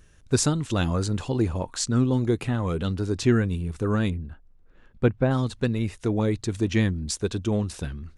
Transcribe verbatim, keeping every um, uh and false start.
The sunflowers and hollyhocks no longer cowered under the tyranny of the rain, but bowed beneath the weight of the gems that adorned them.